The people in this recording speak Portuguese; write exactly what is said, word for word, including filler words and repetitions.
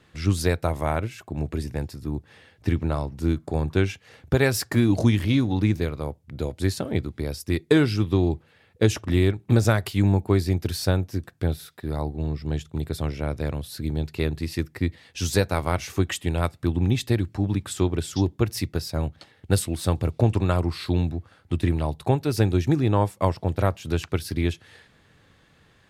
José Tavares como presidente do Tribunal de Contas. Parece que Rui Rio, líder da, op- da oposição e do P S D, ajudou a escolher, mas há aqui uma coisa interessante que penso que alguns meios de comunicação já deram seguimento, que é a notícia de que José Tavares foi questionado pelo Ministério Público sobre a sua participação na solução para contornar o chumbo do Tribunal de Contas em dois mil e nove aos contratos das parcerias